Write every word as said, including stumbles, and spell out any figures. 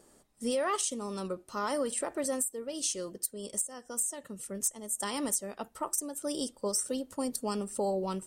The irrational number pi, which represents the ratio between a circle's circumference and its diameter, approximately equals three point one four one